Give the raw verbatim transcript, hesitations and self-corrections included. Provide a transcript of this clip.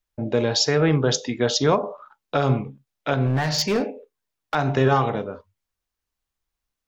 de la seva investigació amb amnèsia anterògrada.